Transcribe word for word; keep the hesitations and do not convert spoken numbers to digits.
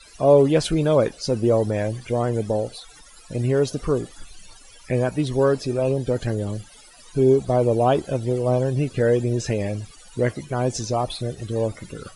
"Oh, yes, we know it," said the old man, drawing the bolts, "and here is the proof." And at these words he led in D'Artagnan, who, by the light of the lantern he carried in his hand, recognized his obstinate interlocutor.